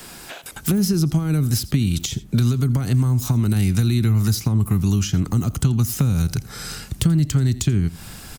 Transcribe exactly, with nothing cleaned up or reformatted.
This is a part of the speech delivered by Imam Khamenei, the leader of the Islamic Revolution, on October third, twenty twenty-two.